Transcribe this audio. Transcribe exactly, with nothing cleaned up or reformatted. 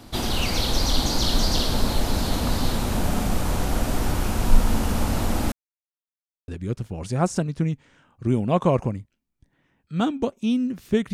ادبیات فارسی هستن، میتونی روی اونا کار کنی. من با این فکر